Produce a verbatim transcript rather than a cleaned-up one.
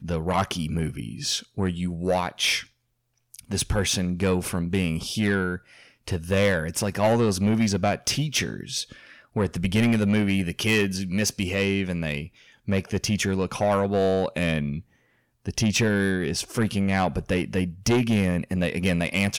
the Rocky movies, where you watch this person go from being here to there. It's like all those movies about teachers, where at the beginning of the movie, the kids misbehave and they make the teacher look horrible, and the teacher is freaking out, but they, they dig in and they, again, they answer